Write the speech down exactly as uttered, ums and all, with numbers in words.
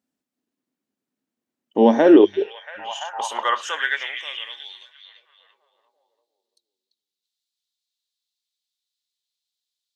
هو حلو مش بس ما جربتوش قبل كده، ممكن اجربه والله.